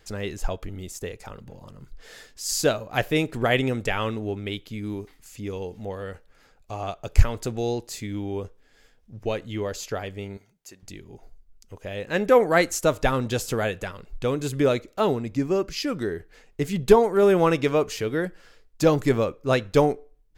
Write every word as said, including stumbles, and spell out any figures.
tonight is helping me stay accountable on them. So I think writing them down will make you feel more uh, accountable to what you are striving to do. Okay. And don't write stuff down just to write it down. Don't just be like, I want to give up sugar. If you don't really want to give up sugar, don't give up. Like, don't